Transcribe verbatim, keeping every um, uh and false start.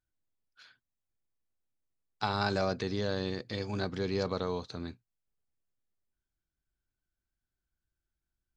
Ah, la batería e- es una prioridad para vos también.